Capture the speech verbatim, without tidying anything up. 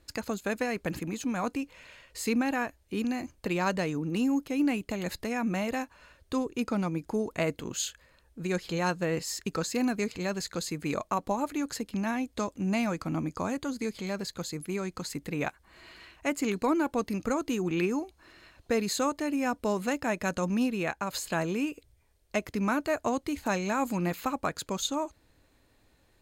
καθώς βέβαια υπενθυμίζουμε ότι σήμερα είναι τριάντα Ιουνίου και είναι η τελευταία μέρα του οικονομικού έτους δύο χιλιάδες είκοσι ένα δύο χιλιάδες είκοσι δύο. Από αύριο ξεκινάει το νέο οικονομικό έτος δύο χιλιάδες είκοσι δύο είκοσι τρία. Έτσι λοιπόν από την πρώτη Ιουλίου περισσότεροι από δέκα εκατομμύρια Αυστραλοί εκτιμάται ότι θα λάβουν εφάπαξ ποσό